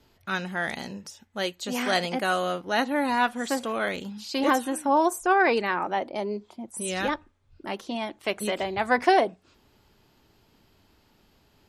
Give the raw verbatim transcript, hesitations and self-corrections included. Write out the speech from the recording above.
on her end. Like, just yeah, letting go of, let her have her so story. She it's has this whole story now that, and it's, yeah, yeah I can't fix you it. I never could.